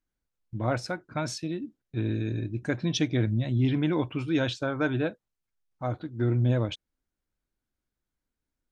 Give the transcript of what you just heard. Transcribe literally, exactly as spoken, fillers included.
Bağırsak kanseri e, dikkatini çekerim. Yani yirmili otuzlu yaşlarda bile artık görülmeye başladı.